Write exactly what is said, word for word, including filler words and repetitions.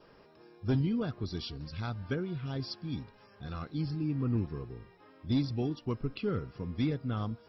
The new acquisitions have very high speed and are easily maneuverable. These boats were procured from Vietnam